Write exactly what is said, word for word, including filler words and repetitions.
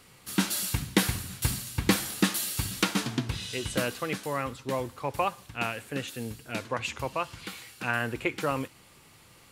It's a twenty-four ounce rolled copper, uh, finished in uh, brushed copper, and the kick drum